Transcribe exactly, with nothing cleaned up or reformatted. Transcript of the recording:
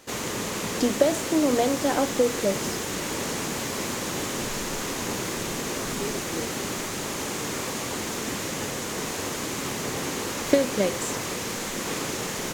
Die besten Momente auf Roblox. Philplex.